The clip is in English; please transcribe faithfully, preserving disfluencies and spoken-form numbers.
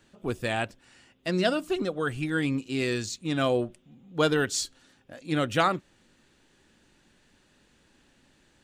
with that. And the other thing that we're hearing is, you know, whether it's, you know, John